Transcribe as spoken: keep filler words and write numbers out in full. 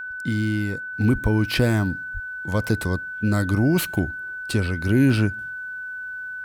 И мы получаем вот эту вот нагрузку, те же грыжи,